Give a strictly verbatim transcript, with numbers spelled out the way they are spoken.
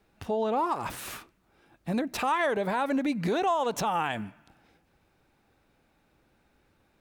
pull it off. And they're tired of having to be good all the time.